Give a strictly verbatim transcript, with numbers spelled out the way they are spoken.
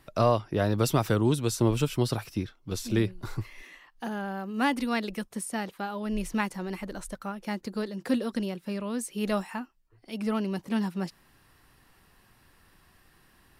اه يعني بسمع فيروز بس ما بشوفش مسرح كتير. بس ليه؟ آه ما أدري وين لقطت السالفة أو أني سمعتها من أحد الأصدقاء، كانت تقول إن كل أغنية الفيروز هي لوحة يقدرون يمثلونها في مشهد.